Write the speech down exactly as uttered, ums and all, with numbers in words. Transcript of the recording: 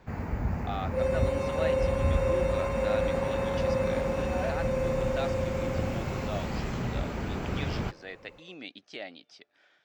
А когда вы называете имя Бога, да, мифологическое, вы как бы вытаскиваете Бога за уши туда, вы держите за это имя и тянете.